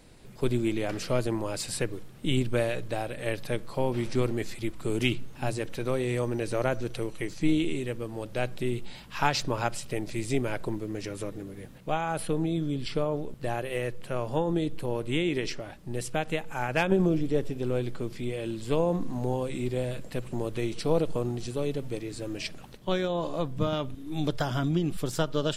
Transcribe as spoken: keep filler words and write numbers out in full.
خودی ویلیام شاه از مؤسسه بود. ایر در ارتکاب جرم فریبکاری از ابتدای ایام نظارت و توقیفی ایر به مدت هشت ماه حبس تنفیذی محکوم به مجازات نمودیم و سومی ویلشاه در اتهام تادیه رشوه نسبت عدم موجودیت دلایل کافی الزام ما ایر طبق ماده چهار قانون جزایی را بریزه میشناد. آیا به متهمین فرصت داده